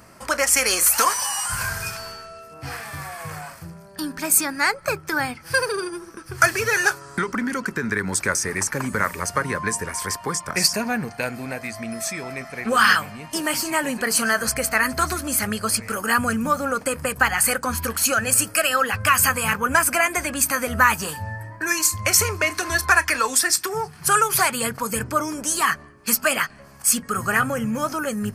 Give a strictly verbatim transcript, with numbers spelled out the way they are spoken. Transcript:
¿Puede hacer esto? Impresionante, Tuer. Olvídenlo. Lo primero que tendremos que hacer es calibrar las variables de las respuestas. Estaba notando una disminución entre los ¡Wow! Imagina lo impresionados que estarán todos mis amigos si programo el módulo T P para hacer construcciones y creo la casa de árbol más grande de Vista del Valle. Luis, ese invento no es para que lo uses tú. Solo usaría el poder por un día. Espera, si programo el módulo en mi